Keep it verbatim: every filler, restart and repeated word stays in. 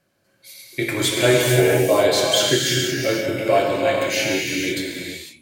It was paid for by a subscription opened by the Lancashire Committee.